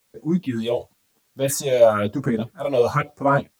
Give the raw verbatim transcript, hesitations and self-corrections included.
udgivet i år. Hvad siger du, Peter? Er der noget hot på vej?